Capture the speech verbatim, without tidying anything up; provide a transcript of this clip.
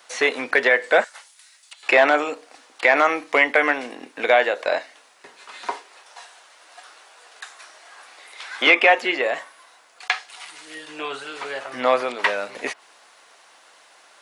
से inkjet canal Canon printer में लगाया जाता है। ये क्या चीज है? नोजल वगैरह नोजल वगैरह